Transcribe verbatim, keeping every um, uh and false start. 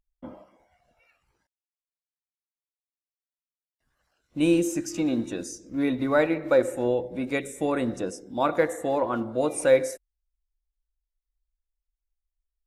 Knee is sixteen inches. We will divide it by four. We get four inches. Mark at four on both sides.